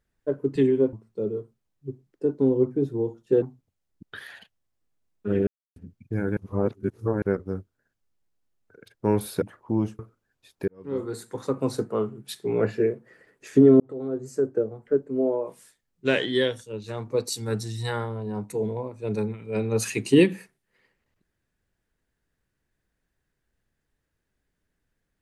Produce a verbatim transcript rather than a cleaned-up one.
à côté du lac tout à l'heure. Donc, peut-être on aurait pu se voir. Tiens. Ouais, il a l'air, le temps a l'air, euh, je pense, du coup, je- c'était Ouais, là-bas. bah, c'est pour ça qu'on s'est pas vu, parce que moi, j'ai je finis mon tournoi à dix-sept heures. En fait, moi, là, hier, j'ai un pote, il m'a dit, viens, il y a un tournoi, viens dans dans notre équipe.